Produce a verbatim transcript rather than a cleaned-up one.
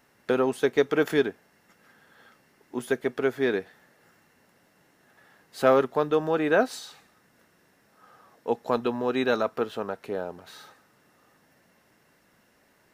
Pero ¿usted qué prefiere? ¿Usted qué prefiere? ¿Saber cuándo morirás? ¿O cuándo morirá la persona que amas?